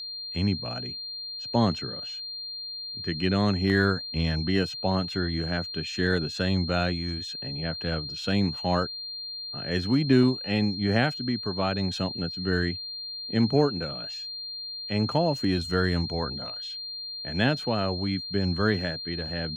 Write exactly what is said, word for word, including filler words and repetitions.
anybody sponsor us. To get on here and be a sponsor, you have to share the same values and you have to have the same heart uh, as we do. And you have to be providing something that's very important to us. And coffee is very important to us. And that's why we've been very happy to have